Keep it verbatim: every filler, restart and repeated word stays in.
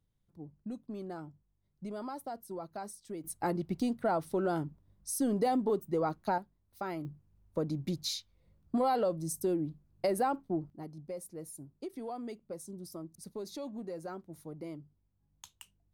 look me now. The mama start to waka straight and the pikin crowd follow am. Soon dem both dey waka fine for the beach. Moral of the story: example na the best lesson. If you wan make person do something, you suppose show good example for them.